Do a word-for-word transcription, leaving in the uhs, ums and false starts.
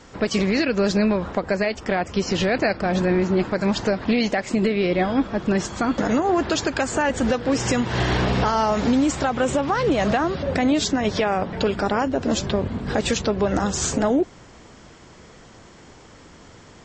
По телевизору должны показать краткие сюжеты о каждом из них, потому что люди так с недоверием относятся. Ну, вот то, что касается, допустим, министра образования, да, конечно, я только рада, потому что хочу, чтобы у нас наука